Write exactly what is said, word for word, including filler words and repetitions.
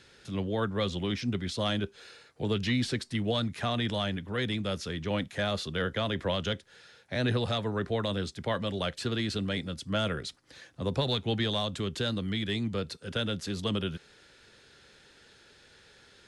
An award resolution to be signed for the G sixty-one County Line grading. That's a joint Cass and Adair County project. And he'll have a report on his departmental activities and maintenance matters. Now, the public will be allowed to attend the meeting, but attendance is limited.